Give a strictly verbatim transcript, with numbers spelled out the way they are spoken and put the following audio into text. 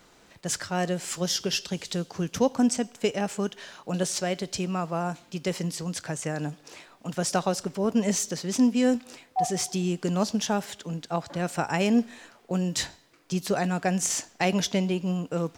das gerade frisch gestrickte Kulturkonzept für Erfurt und das zweite Thema war die Defensionskaserne. Und was daraus geworden ist, das wissen wir, das ist die Genossenschaft und auch der Verein und die zu einer ganz eigenständigen äh,